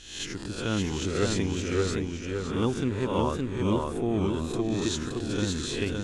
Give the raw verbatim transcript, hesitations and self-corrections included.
Attorney was addressing the jury. Milton Hibbard moved forward and took the district attorney's seat.